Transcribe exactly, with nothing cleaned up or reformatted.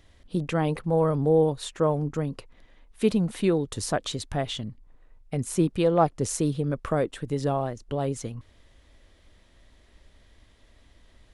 He drank more and more strong drink, fitting fuel to such his passion, and Sepia liked to see him approach with his eyes blazing.